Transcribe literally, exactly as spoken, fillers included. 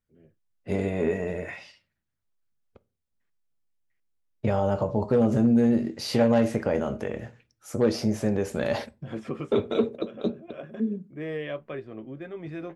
えー、いやーなんか僕の全然知らない世界なんで、すごい新鮮ですね。そうそう。で、やっぱりその腕の見せ所